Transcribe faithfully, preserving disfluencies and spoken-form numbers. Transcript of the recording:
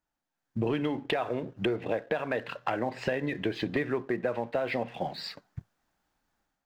Bruno Caron devrait permettre à l'enseigne de se développer davantage en France.